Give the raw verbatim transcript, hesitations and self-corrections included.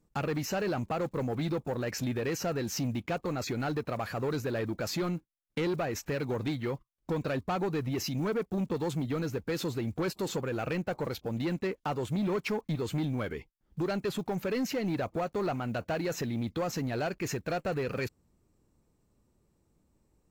a revisar el amparo promovido por la exlideresa del Sindicato Nacional de Trabajadores de la Educación, Elba Ester Gordillo, contra el pago de diecinueve punto dos millones de pesos de impuestos sobre la renta correspondiente a dos mil ocho y dos mil nueve. Durante su conferencia en Irapuato, la mandataria se limitó a señalar que se trata de